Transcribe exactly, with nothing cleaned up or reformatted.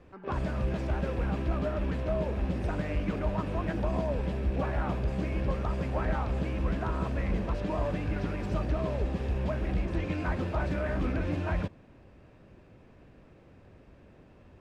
I'm back on the saddle when I'm covered with gold. Sonny, you know I'm strong and bold. Why are people laughing? Why are people laughing? My squad is usually so cold. When we be singing like a badger and we're looking like a